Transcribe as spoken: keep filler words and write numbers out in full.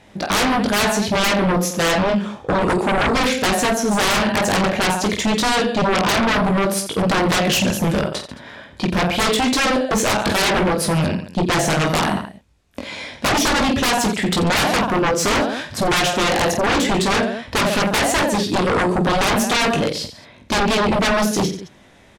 einunddreißig Mal benutzt werden, um ökologisch besser zu sein als eine Plastiktüte, die nur einmal benutzt und dann weggeschmissen wird. Die Papiertüte ist ab drei Benutzungen die bessere Wahl. Wenn ich aber die Plastiktüte mehrfach benutze, zum Beispiel als Mülltüte, dann verbessert sich ihre Ökobilanz deutlich. Demgegenüber müsste ich